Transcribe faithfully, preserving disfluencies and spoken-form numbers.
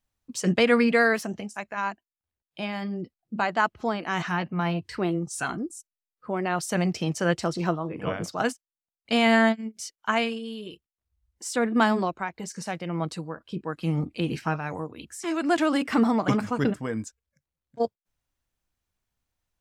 and beta readers and things like that. And by that point, I had my twin sons who are now seventeen. So that tells you how long ago wow. this was. And I started my own law practice because I didn't want to work, keep working eighty-five hour weeks. I would literally come home at one o'clock. With twins.